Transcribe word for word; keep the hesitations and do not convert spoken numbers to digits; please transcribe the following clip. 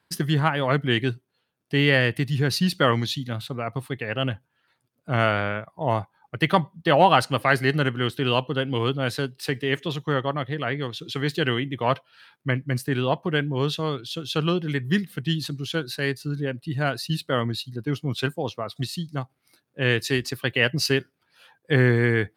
vi har i øjeblikket, det er, det er de her Sea Sparrow-missiler, som der er på fregatterne. Uh, og og det, kom, det overraskede mig faktisk lidt, når det blev stillet op på den måde. Når jeg så tænkte efter, så kunne jeg godt nok heller ikke, så, så vidste jeg det jo egentlig godt. Men, men stillet op på den måde, så, så, så lød det lidt vildt, fordi, som du selv sagde tidligere, de her Sea Sparrow-missiler, det er jo sådan nogle selvforsvarsmissiler uh, til, til fregatten selv. Uh,